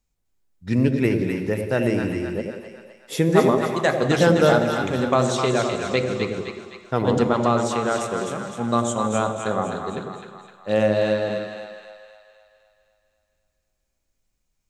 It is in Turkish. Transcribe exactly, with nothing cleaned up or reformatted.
Günlükle ilgili, defterle ilgili. Şimdi tamam, bir dakika dur şimdi daha... ben önce bazı şeyler söyleyeceğim. Bekle bekle bekle. Tamam. Önce ben bazı şeyler söyleyeceğim. Ondan sonra devam edelim. Ee,